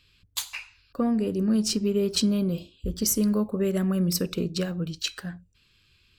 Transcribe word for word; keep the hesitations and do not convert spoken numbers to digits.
Kongo erimu ekibira ekinene ekisinga okubeeramu emisota egya buli kika.